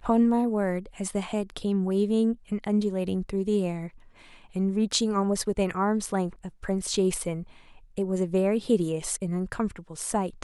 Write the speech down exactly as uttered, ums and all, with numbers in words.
"'Pon my word," as the head came waving and undulating through the air, and reaching almost within arm's length of Prince Jason, it was a very hideous and uncomfortable sight.